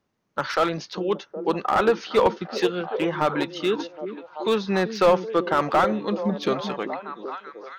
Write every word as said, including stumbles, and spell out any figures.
Nach Stalins Tod wurden alle vier Offiziere rehabilitiert, Kusnezow bekam Rang und Funktion zurück.